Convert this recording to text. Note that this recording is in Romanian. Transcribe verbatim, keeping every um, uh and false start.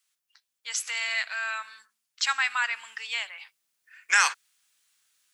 Este um, cea mai mare mângâiere. Now,